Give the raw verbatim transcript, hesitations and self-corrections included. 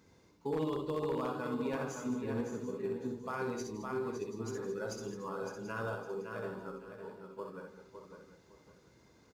Todo, todo va a cambiar simplemente porque tú pagues, tú pagues y cruces el brazo y no hagas nada por nada, por nada, por nada, por nada.